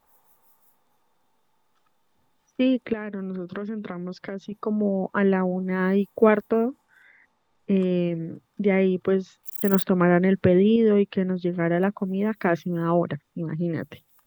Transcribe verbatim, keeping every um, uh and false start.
Sí, claro, nosotros entramos casi como a la una y cuarto. em, de ahí pues que nos tomaran el pedido y que nos llegara la comida casi una hora, imagínate.